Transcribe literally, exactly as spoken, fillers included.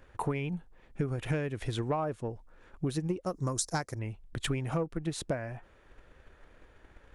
The Queen, who had heard of his arrival, was in the utmost agony between hope and despair.